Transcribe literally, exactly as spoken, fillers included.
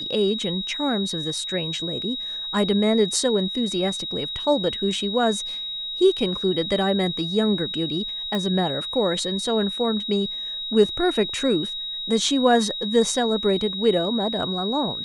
the age and charms of this strange lady, I demanded so enthusiastically of Talbot who she was, he concluded that I meant the younger beauty, as a matter of course, and so informed me, with perfect truth, that she was the celebrated widow Madame Lalande.